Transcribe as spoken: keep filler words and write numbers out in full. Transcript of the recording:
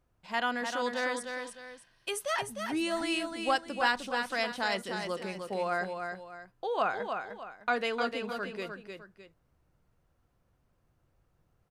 head on her head shoulders. On her shoulders. Is that, is that really, really what the what Bachelor, the Bachelor franchise, franchise is looking, looking for? for? Or, or are they looking, are they looking for, good, for good?